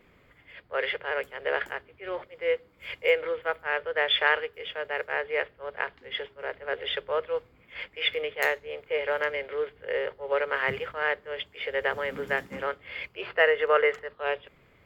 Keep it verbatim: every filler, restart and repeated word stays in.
بارش پراکنده و خفیفی رخ میده. امروز و فردا در شرق کشور در بعضی از ساعات افزایش سرعت وزش باد رو پیش بینی کردیم. تهران هم امروز غبار محلی خواهد داشت. پیش دما امروز در تهران بیست درجه بالا استفاده خواهد شد.